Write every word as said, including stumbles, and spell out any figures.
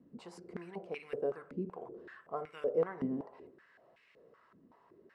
just communicating with other people on the internet.